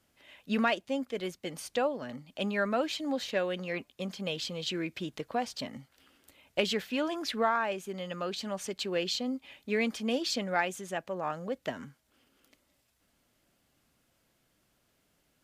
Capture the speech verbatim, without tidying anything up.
You might think that it has been stolen, and your emotion will show in your intonation as you repeat the question. As your feelings rise in an emotional situation, your intonation rises up along with them.